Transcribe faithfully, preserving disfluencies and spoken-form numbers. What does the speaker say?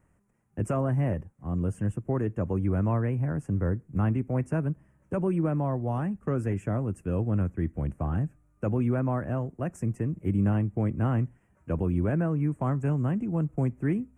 It's all ahead on listener-supported W M R A Harrisonburg, ninety point seven, W M R Y Crozet Charlottesville, one oh three point five, W M R L Lexington, eighty-nine point nine, W M L U Farmville, ninety-one point three,